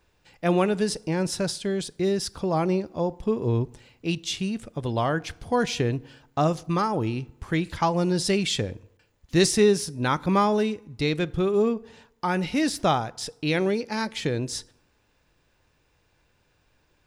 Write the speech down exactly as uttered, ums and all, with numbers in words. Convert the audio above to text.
And one of his ancestors is Kalaniʻopuʻu, a chief of a large portion of Maui pre-colonization. This is Nakamali David Pu'u on his thoughts and reactions